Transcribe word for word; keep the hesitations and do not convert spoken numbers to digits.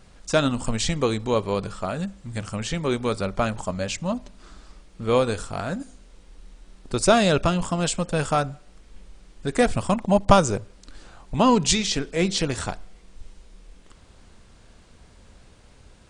יצא לנו חמישים בריבוע ועוד אחד. אם כן, חמישים בריבוע זה אלפיים וחמש מאות ועוד אחד. התוצאה היא אלפיים וחמש מאות ואחת. זה כיף, נכון? כמו פאזל. ומהו G של H של אחד?